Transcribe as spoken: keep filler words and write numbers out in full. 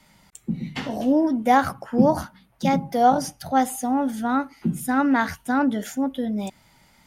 Route d'Harcourt, quatorze, trois cent vingt Saint-Martin-de-Fontenay